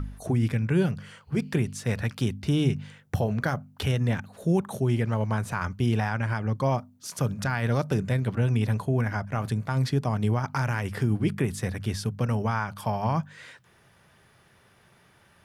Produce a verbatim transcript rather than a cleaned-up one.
คุยกันเรื่องวิกฤตเศรษฐกิจที่ผมกับเคนเนี่ยพูดคุยกันมาประมาณสามปีแล้วนะครับแล้วก็สนใจแล้วก็ตื่นเต้นกับเรื่องนี้ทั้งคู่นะครับเราจึงตั้งชื่อตอนนี้ว่าอะไรคือวิกฤตเศรษฐกิจซูเปอร์โนวาขอ